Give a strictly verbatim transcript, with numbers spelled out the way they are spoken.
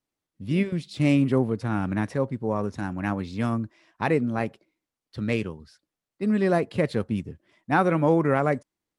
Views change over time. And I tell people all the time, when I was young, I didn't like tomatoes. Didn't really like ketchup either. Now that I'm older, I like